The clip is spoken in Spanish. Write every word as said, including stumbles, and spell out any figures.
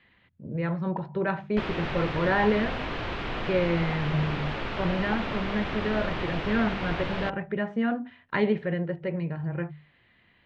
digamos, son posturas físicas, corporales, que combinadas con un estilo de respiración, una técnica de respiración, hay diferentes técnicas de respiración